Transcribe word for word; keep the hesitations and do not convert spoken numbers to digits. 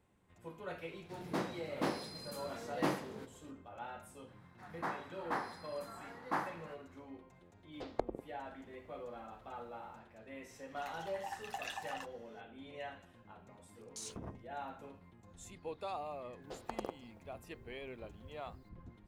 Fortuna che i pompieri stanno salendo sul palazzo, mentre i giovani scorsi tengono giù il gonfiabile qualora la palla cadesse, ma adesso passiamo la linea al nostro inviato. Si potà, Usti, grazie per la linea.